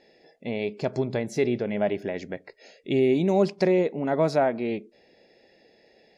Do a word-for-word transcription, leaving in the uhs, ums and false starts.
eh, che appunto ha inserito nei vari flashback. E inoltre una cosa che